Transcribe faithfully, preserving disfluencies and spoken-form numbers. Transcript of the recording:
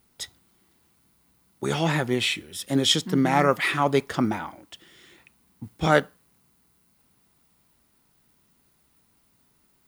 We all have issues, and it's just mm-hmm. a matter of how they come out. But